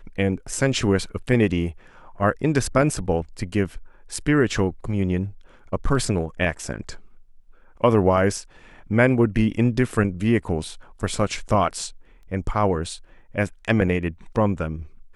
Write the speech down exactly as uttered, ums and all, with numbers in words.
and sensuous affinity are indispensable to give spiritual communion a personal accent. Otherwise, men would be indifferent vehicles for such thoughts and powers as emanated from them.